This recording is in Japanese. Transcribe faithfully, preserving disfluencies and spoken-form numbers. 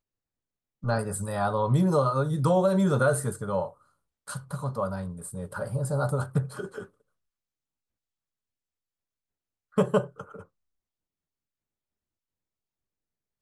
ないですね。あの、見るの、あの動画で見るの大好きですけど、買ったことはないんですね。大変そうやなとなって。